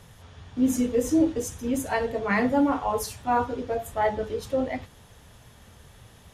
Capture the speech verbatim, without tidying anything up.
Wie Sie wissen, ist dies eine gemeinsame Aussprache über zwei Berichte und Erklärungen.